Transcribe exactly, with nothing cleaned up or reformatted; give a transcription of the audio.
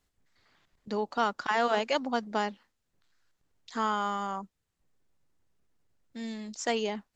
धोखा खाया हुआ है क्या बहुत बार? हाँ। हम्म, सही है।